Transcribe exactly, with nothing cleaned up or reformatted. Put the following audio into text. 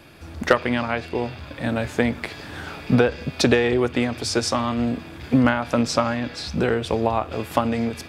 dropping out of high school, and I think that today, with the emphasis on math and science, there's a lot of funding that's